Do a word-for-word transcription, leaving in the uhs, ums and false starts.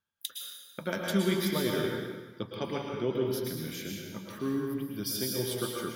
About two weeks later, the Public Buildings Commission approved the single structure